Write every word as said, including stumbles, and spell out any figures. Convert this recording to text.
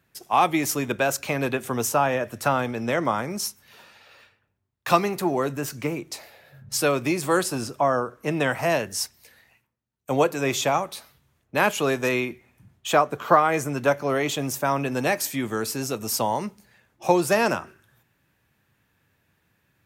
obviously the best candidate for Messiah at the time in their minds, coming toward this gate. So these verses are in their heads. And what do they shout? Naturally, they shout the cries and the declarations found in the next few verses of the psalm. Hosanna!